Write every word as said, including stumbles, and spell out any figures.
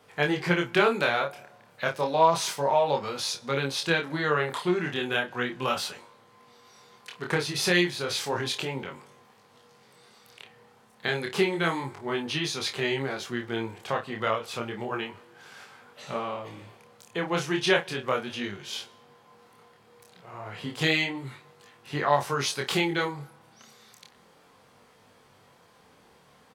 And he could have done that at the loss for all of us, but instead we are included in that great blessing because he saves us for his kingdom. And the kingdom, when Jesus came, as we've been talking about Sunday morning, um, it was rejected by the Jews. Uh, he came, he offers the kingdom.